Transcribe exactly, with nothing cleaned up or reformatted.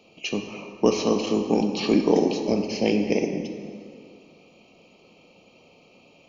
was also won three goals on the same game.